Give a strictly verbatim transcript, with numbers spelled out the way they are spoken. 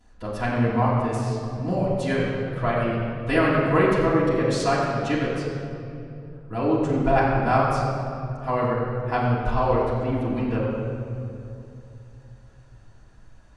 D'Artagnan remarked this. "Mon Dieu!" cried he, "they are in a great hurry to get a sight of the gibbet." Raoul drew back without, however, having the power to leave the window.